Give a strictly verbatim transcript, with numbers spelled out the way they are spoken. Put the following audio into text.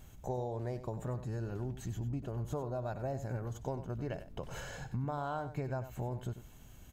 nei confronti della Luzzi, subito non solo da Varrese nello scontro diretto, ma anche da Alfonso